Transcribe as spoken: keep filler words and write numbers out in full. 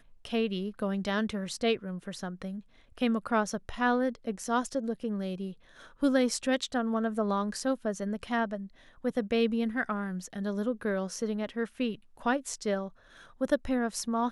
Katie, going down to her stateroom for something, came across a pallid, exhausted-looking lady who lay stretched on one of the long sofas in the cabin, with a baby in her arms and a little girl sitting at her feet, quite still, with a pair of small